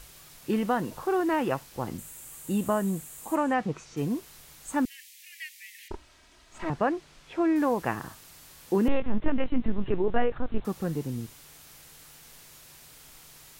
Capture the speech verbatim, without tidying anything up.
일 번 코로나 여권, 이 번 코로나 백신, 삼 번 사 번 욜로가. 오늘 당첨되신 두 분께 모바일 커피 쿠폰 드립니다.